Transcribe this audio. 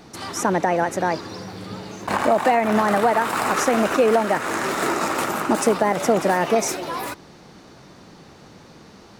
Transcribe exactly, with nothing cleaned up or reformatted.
Summer day like today. Well, bearing in mind the weather, I've seen the queue longer. Not too bad at all today, I guess.